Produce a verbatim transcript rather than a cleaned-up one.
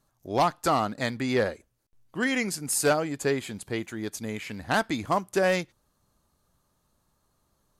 Locked On N B A. Greetings and salutations, Patriots Nation. Happy Hump Day.